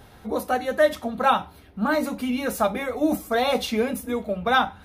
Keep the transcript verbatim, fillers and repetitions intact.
Eu gostaria até de comprar, mas eu queria saber o frete antes de eu comprar.